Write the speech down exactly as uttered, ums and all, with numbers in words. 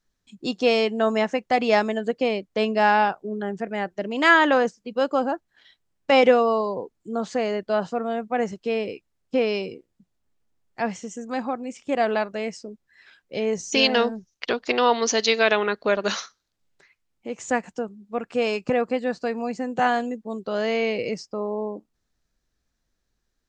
y que no me afectaría a menos de que tenga una enfermedad terminal o este tipo de cosas, pero no sé, de todas formas me parece que, que a veces es mejor ni siquiera hablar de eso. Es Sí, no, eh, creo que no vamos a llegar a un acuerdo. exacto, porque creo que yo estoy muy sentada en mi punto de esto.